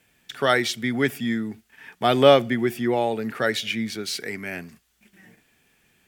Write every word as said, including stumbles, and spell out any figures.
Christ be with you. My love be with you all in Christ Jesus. Amen.